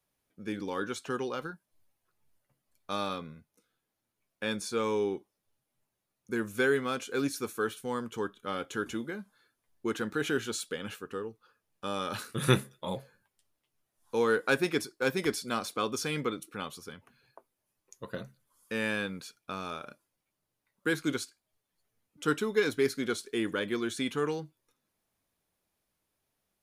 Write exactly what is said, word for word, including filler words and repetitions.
the largest turtle ever. Um, and so they're very much, at least the first form, tor- uh, Tortuga, which I'm pretty sure is just Spanish for turtle. Uh, oh. Or I think it's I think it's not spelled the same, but it's pronounced the same. Okay. And uh, basically just Tortuga is basically just a regular sea turtle